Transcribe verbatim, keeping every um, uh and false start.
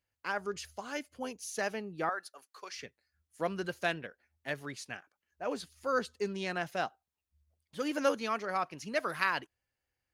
averaged five point seven yards of cushion from the defender every snap. That was first in the N F L. So even though DeAndre Hopkins, he never had